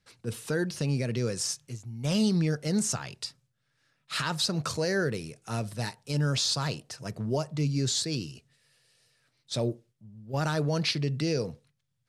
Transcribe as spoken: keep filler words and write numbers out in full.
The third thing you got to do is, is name your insight. Have some clarity of that inner sight. Like, what do you see? So what I want you to do